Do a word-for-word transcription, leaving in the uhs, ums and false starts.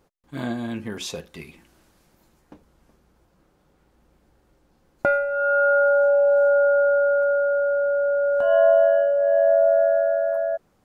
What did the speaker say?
And here's set D.